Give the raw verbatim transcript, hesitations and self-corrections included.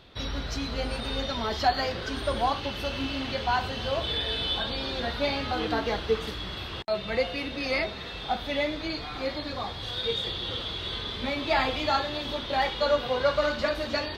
कुछ चीज़ लेने के लिए तो माशाल्लाह एक चीज़ तो बहुत खूबसूरत भी इनके पास है जो अभी रखे हैं, बस बता के आप देख सकते हैं। बड़े पीर भी है और फिर इनकी ये तो देखो आप देख सकते हो। मैं इनकी आई डी डालूंगी, इनको ट्रैक करो, फॉलो करो, जल्द से जल्द